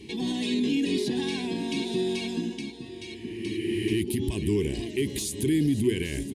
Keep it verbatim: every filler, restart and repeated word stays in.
Equipadora Extreme do Heré.